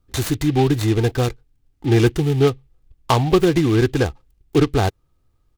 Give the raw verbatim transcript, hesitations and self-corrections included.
electricity board ജീവനക്കാർ നിലത്തുനിന്ന് അമ്പത് അടി ഉയരത്തിലാ ഒരു പ്ലാ